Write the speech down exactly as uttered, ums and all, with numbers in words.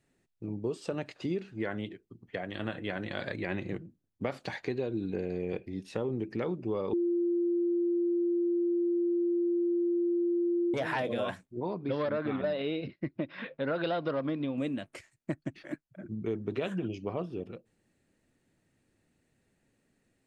بص انا كتير يعني يعني انا يعني يعني بفتح كده ال- الساوند كلاود و اي حاجه بقى. اه وهو هو الراجل بقى بيسمعني. ايه؟ الراجل اقدر مني ومنك. ب- بجد مش بهزر.